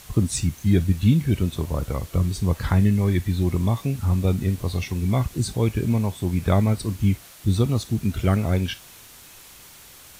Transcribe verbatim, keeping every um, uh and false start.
Prinzip, wie er bedient wird und so weiter. Da müssen wir keine neue Episode machen, haben wir im Irgendwasser schon gemacht, ist heute immer noch so wie damals und die besonders guten Klangeigenschaften